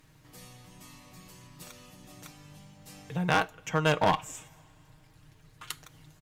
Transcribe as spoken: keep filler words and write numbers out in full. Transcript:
Did I not turn that off?